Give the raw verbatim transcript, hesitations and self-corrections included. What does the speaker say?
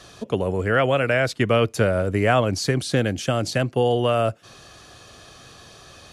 Local level here, I wanted to ask you about uh, the Alan Simpson and Sean Semple uh,